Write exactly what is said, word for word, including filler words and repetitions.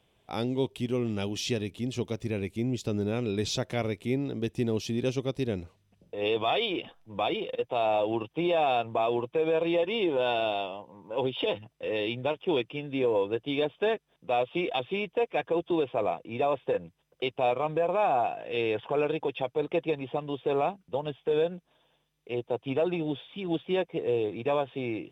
hango kirol nagusiarekin, sokatirarekin, mistan denean, lesakarrekin, beti nagusi dira sokatiran? E, bai, bai, eta urtean, ba, urte berriari, ba, hoxe, e, indartxu ekin dio beti gaztek, da hasi hitzek akautu bezala, irabazten. Eta erran behar da, e, Euskal Herriko txapelketian izan duzela, Don Esteben, eta tiraldi guzti guztiak e, irabazi